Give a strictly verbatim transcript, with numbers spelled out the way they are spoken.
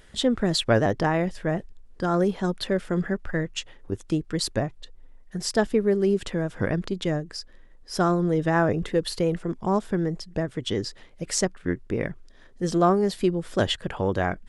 Much impressed by that dire threat, Dolly helped her from her perch with deep respect, and Stuffy relieved her of her empty jugs, solemnly vowing to abstain from all fermented beverages except root beer, as long as feeble flesh could hold out.